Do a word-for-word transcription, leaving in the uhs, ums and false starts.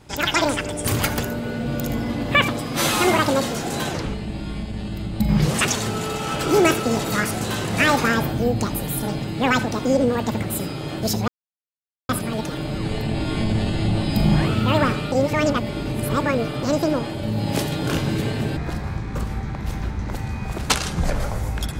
You get some sleep. Your life will get even more difficult soon. You should rest while you can. Very well. Aim for any number. Select one. Anything more.